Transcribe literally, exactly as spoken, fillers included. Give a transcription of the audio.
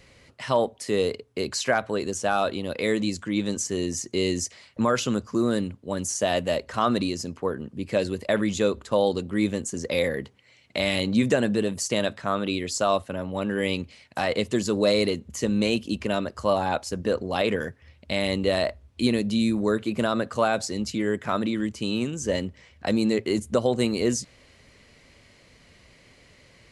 help to extrapolate this out, you know, air these grievances is Marshall McLuhan once said that comedy is important because with every joke told, a grievance is aired. And you've done a bit of stand-up comedy yourself, and I'm wondering uh, if there's a way to to make economic collapse a bit lighter. And uh, you know, do you work economic collapse into your comedy routines? And I mean, it's, the whole thing is